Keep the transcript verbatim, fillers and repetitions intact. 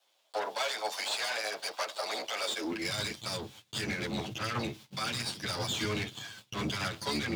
por varios oficiales del Departamento de la Seguridad del Estado, quienes le mostraron varias grabaciones donde el halcón de